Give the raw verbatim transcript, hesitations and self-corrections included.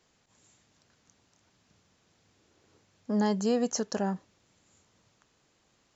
на девять утра